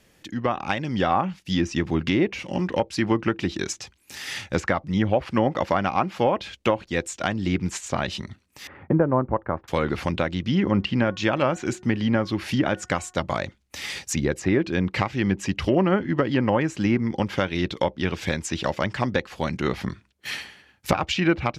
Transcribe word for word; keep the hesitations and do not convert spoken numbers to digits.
Über einem Jahr, wie es ihr wohl geht und ob sie wohl glücklich ist. Es gab nie Hoffnung auf eine Antwort, doch jetzt ein Lebenszeichen. In der neuen Podcast-Folge von Dagi B und Tina Giallas ist Melina Sophie als Gast dabei. Sie erzählt in Kaffee mit Zitrone über ihr neues Leben und verrät, ob ihre Fans sich auf ein Comeback freuen dürfen. Verabschiedet hat